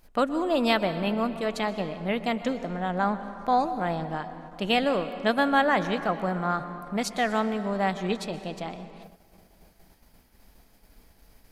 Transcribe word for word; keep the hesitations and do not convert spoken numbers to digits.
ဗုဒ္ဓဘူးနဲ့ညဘက်မိန့်ခွန်းပြောကြားခဲ့တဲ့အမေရိကန်ဒုသမ္မတလောင်းပေါလ်ရိုင်ယန်ကတကယ်လို့နိုဝင်ဘာလရွေးကောက်ပွဲမှာမစ္စတာရော်မနီကိုသာရွေးချယ်ခဲ့ကြရင်